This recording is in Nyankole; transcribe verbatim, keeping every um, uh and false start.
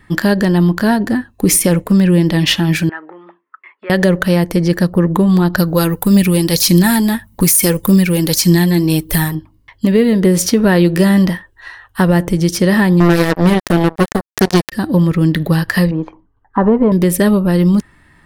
nkaaga na mukaaga kuhisya rukumi rwenda nshanju na gumwe. Yagaruka yategyeka kuruga omu mwaka gwa rukumi rwenda kinaana kuhisya rukumi rwenda kinaana n'etaano. Nibebembezi ki ba Uganda abategyekire hanyuma ya Milton Obote kutegeka omurundi gwa kabiri. Abebembezi abo barimu